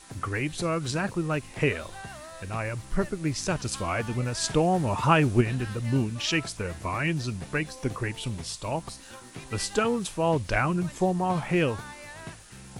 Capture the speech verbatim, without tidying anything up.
Grapes are exactly like hail, and I am perfectly satisfied that when a storm or high wind and the moon shakes their vines and breaks the grapes from the stalks, the stones fall down and form our hail.